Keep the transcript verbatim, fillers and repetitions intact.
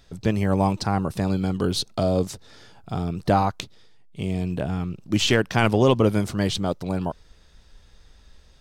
have been here a long time, are family members of um, Doc, and um, we shared kind of a little bit of information about the landmark.